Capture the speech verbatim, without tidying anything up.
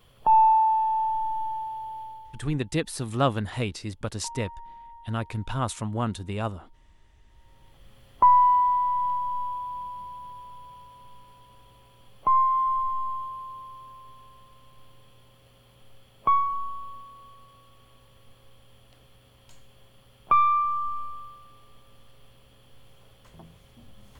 Between the depths of love and hate is but a step, and I can pass from one to the other.